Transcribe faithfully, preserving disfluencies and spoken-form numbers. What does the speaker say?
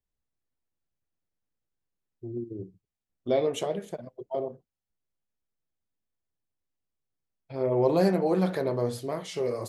مم. لا انا مش عارفها، انا بعرف. آه، والله انا بقول لك انا ما بسمعش